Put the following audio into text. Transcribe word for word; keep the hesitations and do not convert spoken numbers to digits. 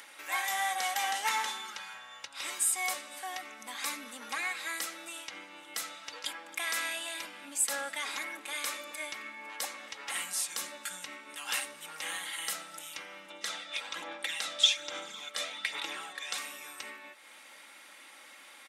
한 스푼 너 한 입 나 한 입 입가엔 미소가 한가득 한 스푼 너 한 입 나 한 입 행복한 추억을 그려가요.